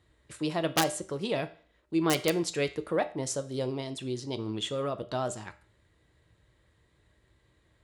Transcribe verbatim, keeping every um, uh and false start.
If we had a bicycle here, we might demonstrate the correctness of the young man's reasoning, Monsieur Robert Darzac.